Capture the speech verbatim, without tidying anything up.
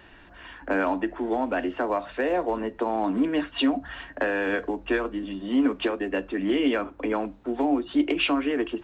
Euh, en découvrant bah, les savoir-faire, en étant en immersion euh, au cœur des usines, au cœur des ateliers et, et en pouvant aussi échanger avec les